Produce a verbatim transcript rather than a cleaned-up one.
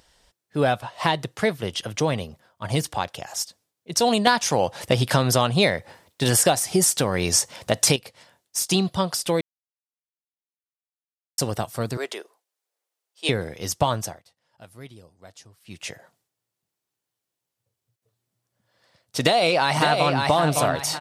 who have had the privilege of joining on his podcast. It's only natural that he comes on here to discuss his stories that take steampunk stories. So without further ado, here is Bonsart of Radio Retro Future. Today I have Today on Bonsart